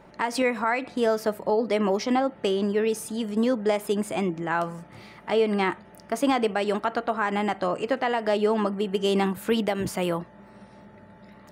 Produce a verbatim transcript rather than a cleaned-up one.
As your heart heals of old emotional pain, you receive new blessings and love. Ayun nga. Kasi nga, diba, yung katotohanan na to, ito talaga yung magbibigay ng freedom sa'yo.